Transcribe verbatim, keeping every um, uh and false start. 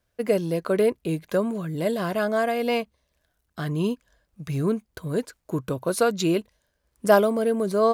गेल्लेकडेन एकदम व्हडलें ल्हार आंगार आयलें आनी भिवन थंयच गुटोकसो झेल जालो मरे म्हजो.